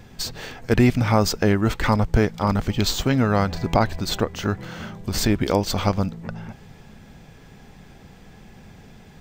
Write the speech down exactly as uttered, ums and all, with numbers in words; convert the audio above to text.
It even has a roof canopy, and if we just swing around to the back of the structure, we'll see we also have an